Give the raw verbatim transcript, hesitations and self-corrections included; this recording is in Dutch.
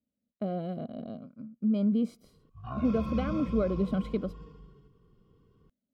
uh, men wist hoe dat gedaan moest worden. Dus zo'n schip als